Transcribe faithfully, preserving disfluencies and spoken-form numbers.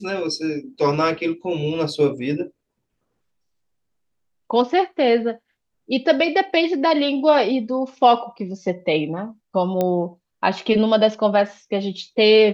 né? Você tornar aquilo comum na sua vida. Com certeza. E também depende da língua e do foco que você tem, né? Como acho que numa das conversas que a gente teve,